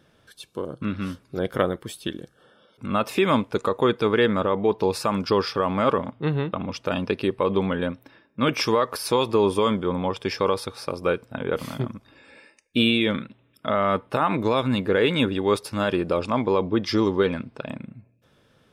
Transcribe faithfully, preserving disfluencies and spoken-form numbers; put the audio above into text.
типа, угу. на экраны пустили. Над фильмом-то какое-то время работал сам Джордж Ромеро, угу. потому что они такие подумали, ну, чувак создал зомби, он может еще раз их создать, наверное. И э, там главной героиней в его сценарии должна была быть Джилл Вэлентайн.